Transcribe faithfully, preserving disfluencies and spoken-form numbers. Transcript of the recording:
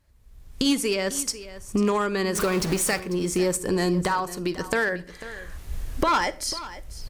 easiest, easiest. Norman is going to be second easiest, and then Dallas would be the third. But